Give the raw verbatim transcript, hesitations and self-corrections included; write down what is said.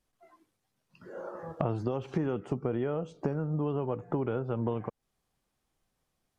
Els dos pisos superiors tenen dues obertures amb balcons.